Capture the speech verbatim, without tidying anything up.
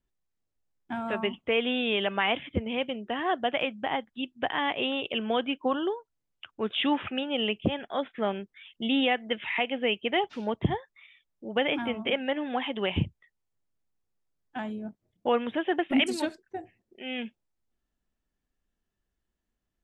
اه. فبالتالي لما عرفت ان هي بنتها بدأت بقى تجيب بقى ايه الماضي كله، وتشوف مين اللي كان اصلا ليه يد في حاجة زي كده في موتها، وبدأت اه. تنتقم منهم واحد واحد. ايوه. هو المسلسل بس عيب كنت الم... شفت مم.